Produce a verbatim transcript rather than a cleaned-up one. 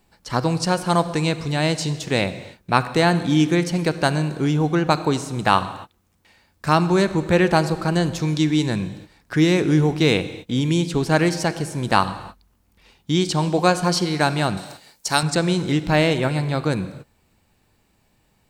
자동차 산업 등의 분야에 진출해 막대한 이익을 챙겼다는 의혹을 받고 있습니다. 간부의 부패를 단속하는 중기위는 그의 의혹에 이미 조사를 시작했습니다. 이 정보가 사실이라면 장점인 일파의 영향력은